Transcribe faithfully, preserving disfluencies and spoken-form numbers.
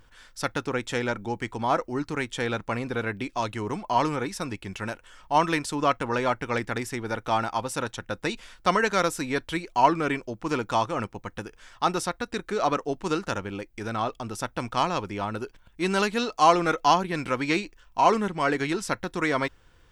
சட்டத்துறை செயலர் கோபிகுமார், உள்துறை செயலர் பனீந்திர ரெட்டி ஆகியோரும் ஆளுநரை சந்திக்கின்றனர். ஆன்லைன் சூதாட்ட விளையாட்டுகளை தடை செய்வதற்கான அவசர சட்டத்தை தமிழக அரசு இயற்றி ஆளுநரின் ஒப்புதலுக்காக அனுப்பப்பட்டது. அந்த சட்டத்திற்கு அவர் ஒப்புதல் தரவில்லை. இதனால் அந்த சட்டம் காலாவதியானது. இந்நிலையில் ஆளுநர் ஆர் என் ரவியை ஆளுநர் மாளிகையில் சட்டத்துறை அமைச்சர்